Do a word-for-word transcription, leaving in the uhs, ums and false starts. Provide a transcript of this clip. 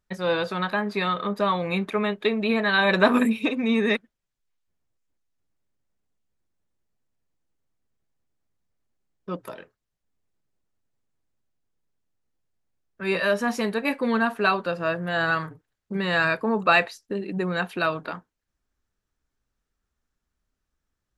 Eso debe ser una canción, o sea, un instrumento indígena, la verdad, porque ni idea. Total. Oye, o sea, siento que es como una flauta, ¿sabes? Me da, me da como vibes de, de una flauta.